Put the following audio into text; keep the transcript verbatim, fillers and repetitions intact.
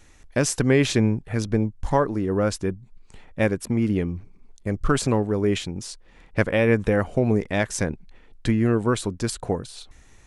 Estimation has been partly arrested at its medium, and personal relations have added their homely accent to universal discourse.